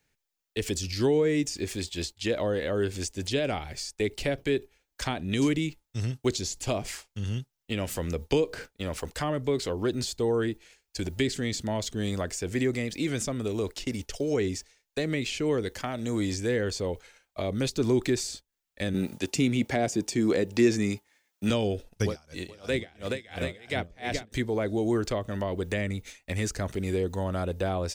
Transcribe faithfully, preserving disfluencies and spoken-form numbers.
if it's droids, if it's just jet, or or if it's the Jedis, they kept it continuity, mm-hmm. which is tough. Mm-hmm. You know, from the book, you know, from comic books or written story to the big screen, small screen, like I said, video games, even some of the little kiddie toys, they make sure the continuity is there. So uh, Mister Lucas and the team he passed it to at Disney. No, they what, got it. You know, they got it. You know, they got it. They got passionate people like what we were talking about with Danny and his company there growing out of Dallas.